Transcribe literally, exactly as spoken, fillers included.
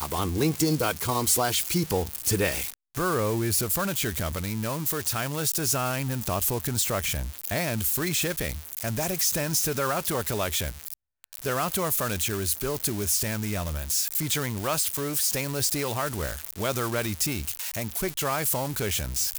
on linkedin dot com slash people today. Burrow is a furniture company known for timeless design and thoughtful construction and free shipping, and that extends to their outdoor collection. Their outdoor furniture is built to withstand the elements, featuring rust-proof stainless steel hardware, weather-ready teak, and quick-dry foam cushions.